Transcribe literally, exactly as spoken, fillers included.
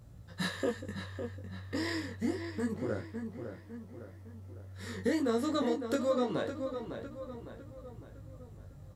え、何これ？何これ？え、謎が全くわかんない。